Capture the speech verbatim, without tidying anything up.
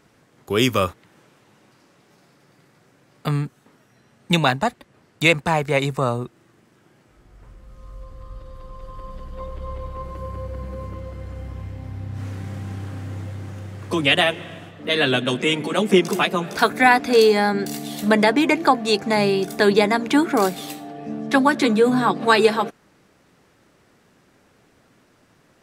Của Ever. Ừm, nhưng mà anh Bách, giữa Empire và Ever... Cô Nhã Đan, đây là lần đầu tiên cô đóng phim có phải không? Thật ra thì mình đã biết đến công việc này từ vài năm trước rồi. Trong quá trình du học, ngoài giờ học